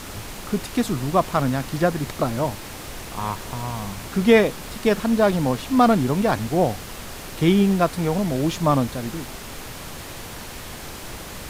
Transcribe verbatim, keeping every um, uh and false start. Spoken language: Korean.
그 티켓을 누가 파느냐? 기자들이 팔아요. 아하. 그게 티켓 한 장이 뭐 십만 원 이런 게 아니고 개인 같은 경우는 뭐 오십만 원짜리도 있고